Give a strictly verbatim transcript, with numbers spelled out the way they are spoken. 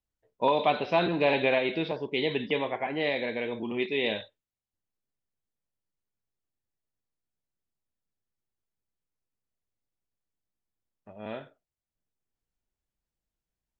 Oh, pantesan gara-gara itu Sasuke-nya benci sama kakaknya ya, gara-gara ngebunuh itu ya. Heeh.